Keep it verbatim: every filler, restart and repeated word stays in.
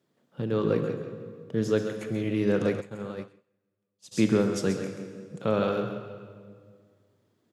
I know like there's like a community that like kind of like speedruns like uh